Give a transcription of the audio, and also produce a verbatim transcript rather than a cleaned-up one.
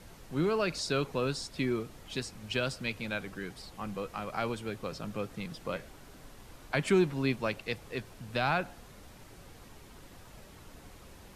We were like so close to just just making it out of groups on both. I, I was really close on both teams, but I truly believe like if if that